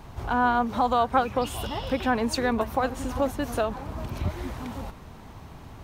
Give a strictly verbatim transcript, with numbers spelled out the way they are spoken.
Um, although I'll probably post a picture on Instagram before this is posted, so